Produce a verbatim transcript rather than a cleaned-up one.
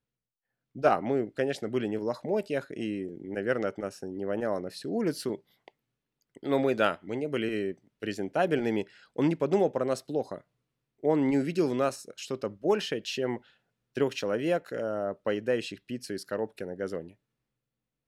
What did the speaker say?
Да, мы, конечно, были не в лохмотьях, и, наверное, от нас не воняло на всю улицу. Но мы, да, мы не были презентабельными. Он не подумал про нас плохо. Он не увидел в нас что-то большее, чем трех человек, поедающих пиццу из коробки на газоне.